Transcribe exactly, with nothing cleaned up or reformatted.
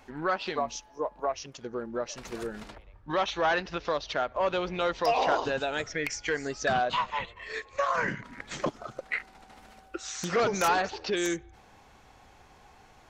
Rush him. Rush, ru rush into the room, rush into the room. Rush right into the frost trap. Oh, there was no frost oh. trap there. That makes me extremely sad. No! You got knifed too.